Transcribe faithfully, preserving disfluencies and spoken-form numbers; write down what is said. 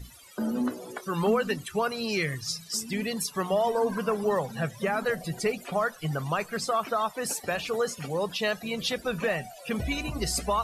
For more than twenty years, students from all over the world have gathered to take part in the Microsoft Office Specialist World Championship event, competing to spot